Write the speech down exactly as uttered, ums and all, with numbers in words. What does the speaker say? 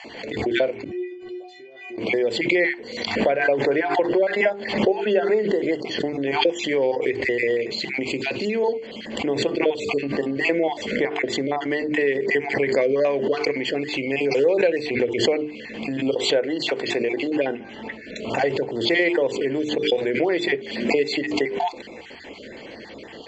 Así que para la autoridad portuaria, obviamente que este es un negocio este, significativo. Nosotros entendemos que aproximadamente hemos recaudado cuatro millones y medio de dólares en lo que son los servicios que se le brindan a estos cruceros, el uso de muelles, es decir, este